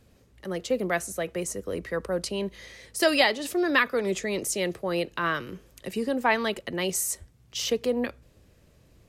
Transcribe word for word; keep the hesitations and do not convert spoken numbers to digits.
And like chicken breast is like basically pure protein. So yeah, just from a macronutrient standpoint, um, if you can find like a nice chicken